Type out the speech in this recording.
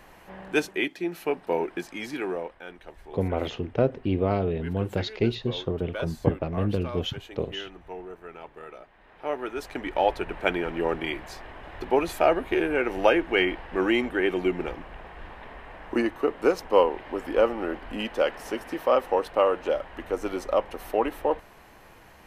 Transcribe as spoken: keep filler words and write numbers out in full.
Com a resultat, hi va haver moltes queixes sobre el comportament dels dos sectors. However, this can be altered depending on your needs. The boat is fabricated out of lightweight, marine-grade aluminum. We equipped this boat with the Evinrude E-Tech sixty-five horsepower jet because it is up to forty-four